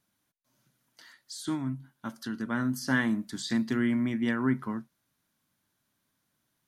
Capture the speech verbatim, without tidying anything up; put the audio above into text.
Soon after the band signed to Century Media Records.